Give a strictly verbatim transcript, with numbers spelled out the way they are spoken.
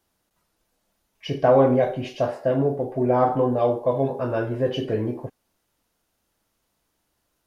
Czytałem jakiś czas temu popularną naukową analizę czytelników